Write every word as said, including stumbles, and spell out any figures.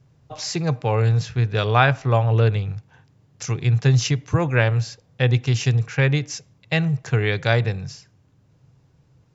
Singaporeans with their lifelong learning through internship programs, education credits and career guidance.